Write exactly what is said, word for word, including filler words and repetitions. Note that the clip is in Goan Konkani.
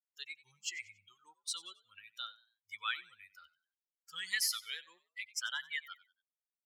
तरी गोंयचे हिंदू लोक चवथ मनयतात, दिवाळी मनयतात. थंय हे सगळे लोक एकचारान येतात.